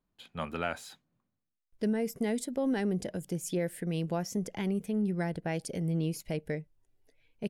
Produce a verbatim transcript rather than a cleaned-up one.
nonetheless. The most notable moment of this year for me wasn't anything you read about in the newspaper. It